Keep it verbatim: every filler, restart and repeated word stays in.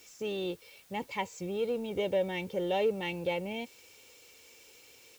حسی، نه تصویری میده به من که لای منگنه